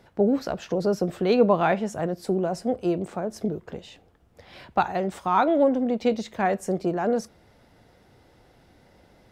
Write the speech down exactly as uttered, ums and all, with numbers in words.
Berufsabschlusses im Pflegebereich ist eine Zulassung ebenfalls möglich. Bei allen Fragen rund um die Tätigkeit sind die Landes